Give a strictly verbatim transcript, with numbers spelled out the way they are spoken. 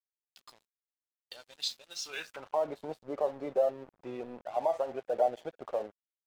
Ja, wenn ich wenn es so ist, dann frage ich mich, wie konnten die dann den Hamas-Angriff da gar nicht mitbekommen?